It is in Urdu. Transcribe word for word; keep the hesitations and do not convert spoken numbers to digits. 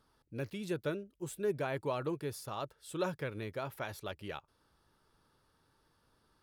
نتیجتاََ اس نے گائیکواڈوں کے ساتھ صلح کرنے کا فیصلہ کیا۔